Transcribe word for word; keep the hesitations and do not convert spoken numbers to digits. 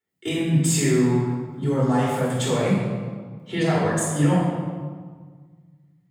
into your life of joy. Here's how it works. You don't